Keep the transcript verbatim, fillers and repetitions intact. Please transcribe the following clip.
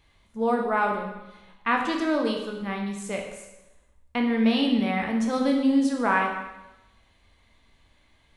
Lord Rawdon, after the relief of ninety-six, and remained there until the news arrived